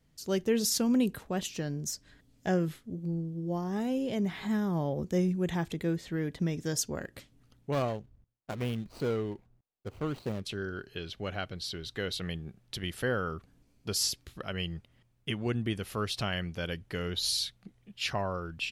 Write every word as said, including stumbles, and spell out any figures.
So, like, there's so many questions of why and how they would have to go through to make this work. Well, I mean, so the first answer is what happens to his ghost. I mean, to be fair, this, I mean, it wouldn't be the first time that a ghost's charge